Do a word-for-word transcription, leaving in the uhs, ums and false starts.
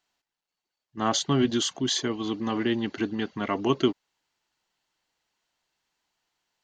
На основе дискуссии о возобновлении предметной работы